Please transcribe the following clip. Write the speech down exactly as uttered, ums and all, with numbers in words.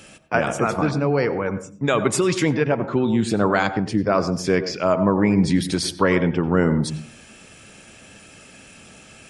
I, yeah, not, there's no way it wins. No, but silly string did have a cool use in Iraq in two thousand six. Uh, Marines used to spray it into rooms.